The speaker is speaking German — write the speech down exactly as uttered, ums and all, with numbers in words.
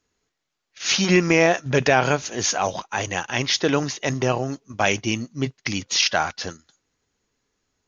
Vielmehr bedarf es auch einer Einstellungsänderung bei den Mitgliedstaaten.